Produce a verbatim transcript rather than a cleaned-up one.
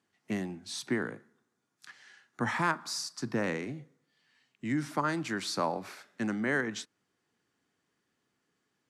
in spirit. Perhaps today you find yourself in a marriage